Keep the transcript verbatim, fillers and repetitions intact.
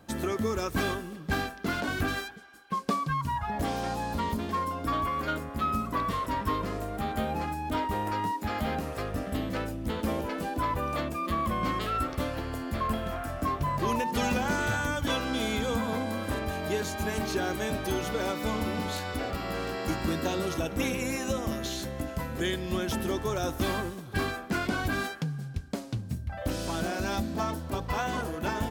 nuestro corazón. Une tu labio al mío y estréchame en tus brazos y cuenta los latidos de nuestro corazón. Parará, pa, pa, parará.